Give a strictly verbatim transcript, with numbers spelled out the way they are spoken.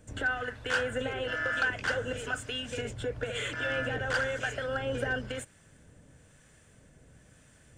All the things and I ain't looking for my dopeness, my steez just tripping. You ain't gotta worry about the lanes, I'm dis.